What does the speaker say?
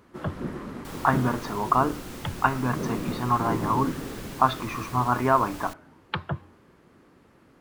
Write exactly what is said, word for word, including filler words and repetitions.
Hainbertze bokal, hainbertze izenordain ahul, aski susmagarria baita.